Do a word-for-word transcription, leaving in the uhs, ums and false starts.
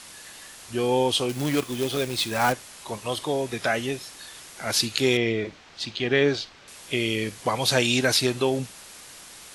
Yo soy muy orgulloso de mi ciudad, conozco detalles, así que si quieres, eh, vamos a ir haciendo un